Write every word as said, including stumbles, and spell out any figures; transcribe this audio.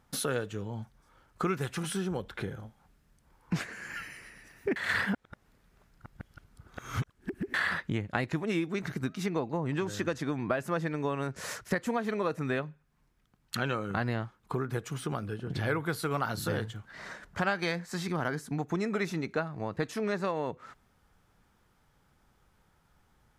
써야죠. 글을 대충 쓰시면 어떡해요. 예, 아니 그분이 이분이 그렇게 느끼신 거고 윤정수 씨가 네. 지금 말씀하시는 거는 대충 하시는 것 같은데요. 아니요, 아니요. 글을 대충 쓰면 안 되죠. 자유롭게 쓰거나 안 써야죠. 네. 편하게 쓰시기 바라겠습니다. 뭐 본인 글이시니까 뭐 대충 해서